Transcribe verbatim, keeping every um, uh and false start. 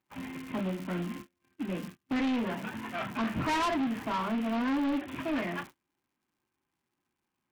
coming from me. But anyway, I'm proud of these songs, and I don't really care.